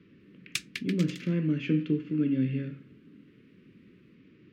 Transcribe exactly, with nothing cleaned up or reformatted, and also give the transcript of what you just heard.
You must try mushroom tofu when you're here.